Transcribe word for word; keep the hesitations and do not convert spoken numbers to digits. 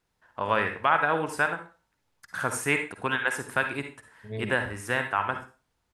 اغير بعد اول سنه. خسيت، كل الناس اتفاجئت. ايه مم. ده؟ ازاي انت عملت